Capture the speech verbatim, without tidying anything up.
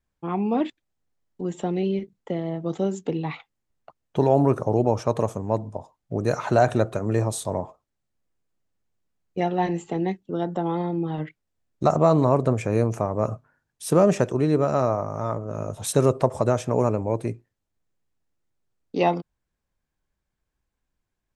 معمر، وصينية آه، بطاطس باللحم. طول عمرك عروبة وشاطرة في المطبخ، ودي أحلى أكلة بتعمليها الصراحة. يلا هنستناك تتغدى معانا النهاردة. لا بقى النهاردة مش هينفع بقى. بس بقى مش هتقولي لي بقى آه، سر الطبخة ده عشان أقولها لمراتي؟ يلا.